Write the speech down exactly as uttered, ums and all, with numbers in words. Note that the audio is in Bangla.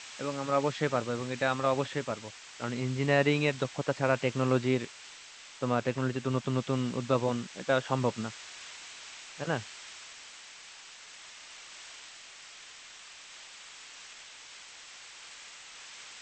এবং আমরা অবশ্যই পারবো, এবং এটা আমরা অবশ্যই পারবো। কারণ ইঞ্জিনিয়ারিং এর দক্ষতা ছাড়া টেকনোলজির, তোমার টেকনোলজি তো নতুন নতুন উদ্ভাবন এটা সম্ভব না, তাই না?